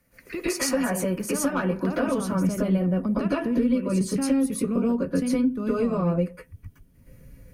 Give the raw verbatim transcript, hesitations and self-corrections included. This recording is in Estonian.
Üks väheseid, kes avalikult arusaamist väljendab, on Tartu Ülikooli sotsiaalpsühholoogia dotsent Toivo Aavik.